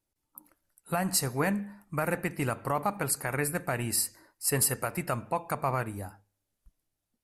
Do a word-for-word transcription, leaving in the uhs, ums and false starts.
L'any següent va repetir la prova pels carrers de París, sense patir tampoc cap avaria.